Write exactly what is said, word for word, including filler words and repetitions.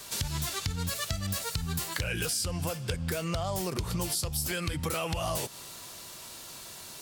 Колесом водоканал рухнул в собственный провал.